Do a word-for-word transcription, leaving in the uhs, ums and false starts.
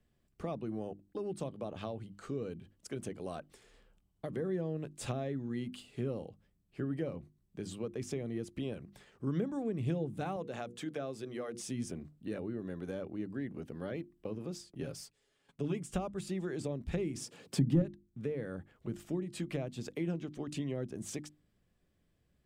Probably won't. We'll talk about how he could. It's going to take a lot. Our very own Tyreek Hill. Here we go. This is what they say on E S P N. Remember when Hill vowed to have two thousand yard season? Yeah, we remember that. We agreed with him, right? Both of us? Yes. The league's top receiver is on pace to get there with forty-two catches, eight hundred fourteen yards, and six